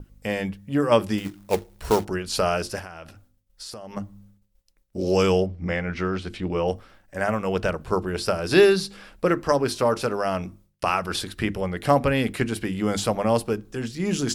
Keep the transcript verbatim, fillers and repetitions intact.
and you're of the appropriate size to have some loyal managers, if you will. And I don't know what that appropriate size is, but it probably starts at around five or six people in the company. It could just be you and someone else, but there's usually